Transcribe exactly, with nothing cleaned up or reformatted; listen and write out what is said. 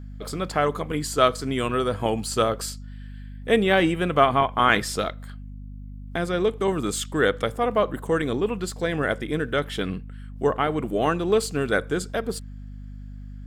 and the title company sucks, and the owner of the home sucks, and yeah, even about how I suck. As I looked over the script, I thought about recording a little disclaimer at the introduction where I would warn the listener that this episode